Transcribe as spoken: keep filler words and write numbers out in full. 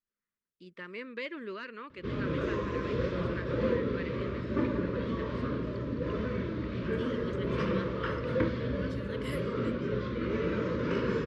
Y también ver un lugar, ¿no? Que tenga mesas para veinte personas, no poner lugares bien específicos para veinte personas. Sí, pues